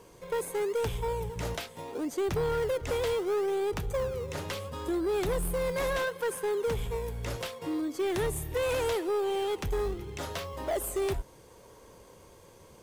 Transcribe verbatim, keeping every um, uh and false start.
पसंद है मुझे बोलते हुए तुम, तुम्हें हंसना पसंद है मुझे हंसते हुए तुम, बस